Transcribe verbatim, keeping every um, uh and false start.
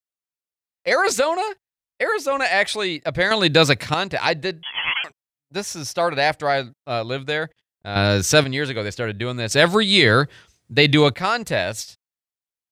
Arizona? Arizona actually apparently does a contest. I did. This has started after I uh, lived there. Uh, seven years ago, they started doing this. Every year, they do a contest